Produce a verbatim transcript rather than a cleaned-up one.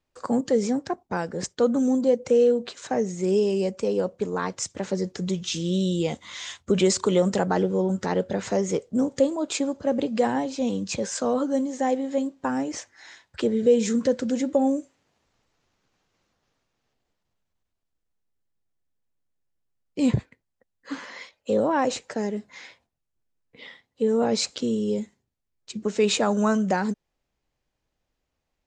contas iam estar pagas. Todo mundo ia ter o que fazer, ia ter aí, ó, pilates para fazer todo dia, podia escolher um trabalho voluntário para fazer. Não tem motivo para brigar, gente. É só organizar e viver em paz, porque viver junto é tudo de bom. Eu acho, cara. Eu acho que ia. Tipo, fechar um andar.